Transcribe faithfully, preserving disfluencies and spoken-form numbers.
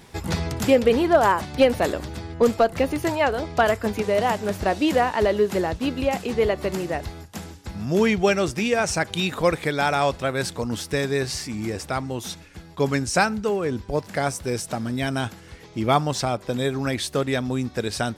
Bienvenido a Piénsalo, un podcast diseñado para considerar nuestra vida a la luz de la Biblia y de la eternidad. Muy buenos días, aquí Jorge Lara otra vez con ustedes y estamos comenzando el podcast de esta mañana y vamos a tener una historia muy interesante.